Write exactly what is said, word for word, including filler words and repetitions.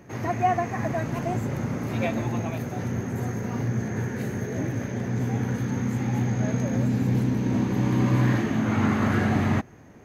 Cadê a da cabeça? Fica aí que eu vou contar mais tarde.